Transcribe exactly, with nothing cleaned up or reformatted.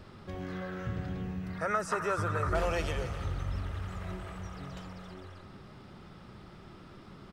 Hemen sedye hazırlayın. Ben oraya geliyorum.